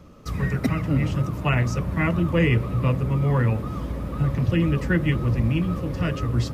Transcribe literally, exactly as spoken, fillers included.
For their contribution of the flags that proudly wave above the memorial, uh, completing the tribute with a meaningful touch of respect.